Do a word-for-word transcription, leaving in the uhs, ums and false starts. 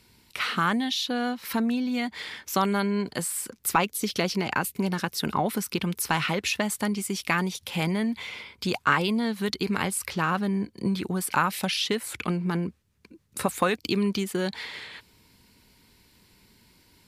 Familie, sondern es zweigt sich gleich in der ersten Generation auf. Es geht um zwei Halbschwestern, die sich gar nicht kennen. Die eine wird eben als Sklavin in die U S A verschifft und man verfolgt eben diese